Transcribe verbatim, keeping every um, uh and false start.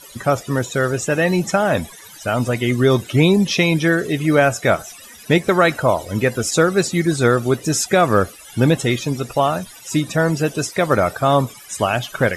customer service at any time. Sounds like a real game changer if you ask us. Make the right call and get the service you deserve with Discover. Limitations apply. See terms at discover.com slash credit.